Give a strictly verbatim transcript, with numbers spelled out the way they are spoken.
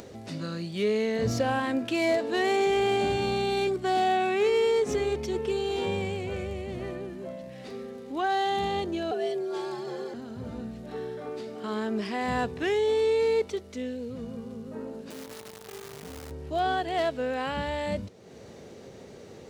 The years I'm giving, they're easy to give. When you're in love, I'm happy to do whatever I do.